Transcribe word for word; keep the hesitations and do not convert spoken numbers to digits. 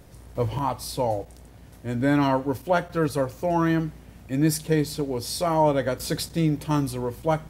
of hot salt. And then our reflectors are thorium. In this case, it was solid. I got sixteen tons of reflectors.